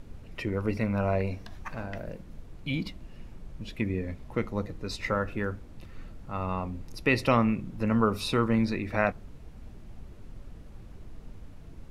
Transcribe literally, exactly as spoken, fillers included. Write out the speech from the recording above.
to everything that I uh, eat. I'll just give you a quick look at this chart here. Um, it's based on the number of servings that you've had